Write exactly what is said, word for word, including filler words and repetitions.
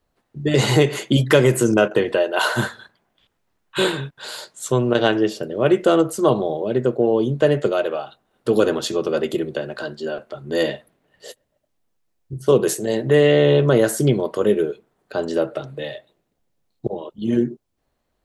で、いっかげつになってみたいな。そんな感じでしたね。割とあの妻も割とこうインターネットがあればどこでも仕事ができるみたいな感じだったんで、そうですね。で、まあ休みも取れる感じだったんで、もう有